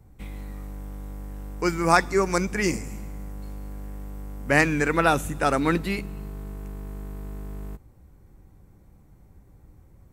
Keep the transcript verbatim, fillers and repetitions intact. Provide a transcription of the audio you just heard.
उस विभाग की वो मंत्री हैं बहन निर्मला सीतारमण जी।